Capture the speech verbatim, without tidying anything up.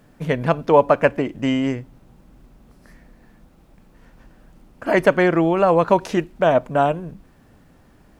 เห็นทำตัวปกติดีใครจะไปรู้ล่ะว่าเขาคิดแบบนั้น